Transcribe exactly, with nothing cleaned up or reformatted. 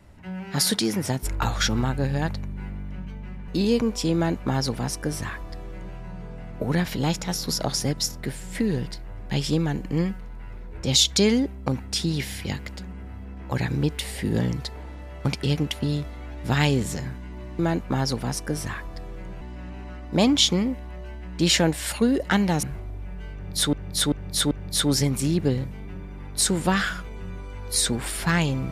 Hast du diesen Satz auch schon mal gehört? Irgendjemand mal sowas gesagt? Oder vielleicht hast du es auch selbst gefühlt bei jemandem, der still und tief wirkt oder mitfühlend und irgendwie weise. Jemand mal sowas gesagt. Menschen, die schon früh anders zu, zu, zu, zu sensibel, zu wach, zu fein,